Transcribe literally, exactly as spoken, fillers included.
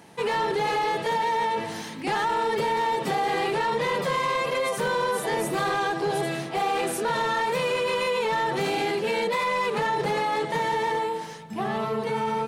Gaudete, gaudete, gaudete, Christus es natus, ex Maria Virgine, gaudete, gaudete.